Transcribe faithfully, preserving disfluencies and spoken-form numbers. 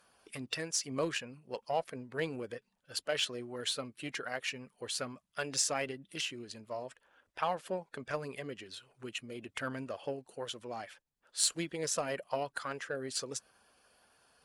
Intense emotion will often bring with it, especially where some future action or some undecided issue is involved, powerful, compelling images which may determine the whole course of life, sweeping aside all contrary solicitations.